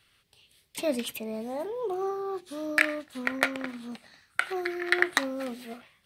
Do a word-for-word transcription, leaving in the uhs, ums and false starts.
Karıştıralım.